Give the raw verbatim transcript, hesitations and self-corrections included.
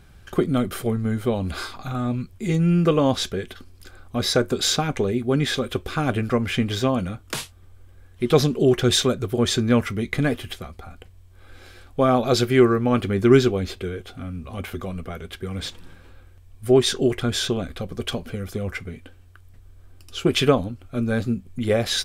Quick note before we move on. Um, in the last bit I said that sadly when you select a pad in Drum Machine Designer it doesn't auto select the voice and the Ultrabeat connected to that pad. Well, as a viewer reminded me, there is a way to do it, and I'd forgotten about it to be honest. Voice auto select up at the top here of the Ultrabeat. Switch it on and then yes,